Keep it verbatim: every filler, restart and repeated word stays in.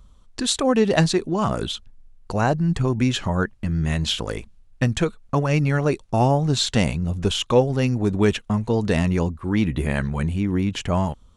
Distorted as it was, gladdened Toby's heart immensely, and took away nearly all the sting of the scolding with which Uncle Daniel greeted him when he reached home.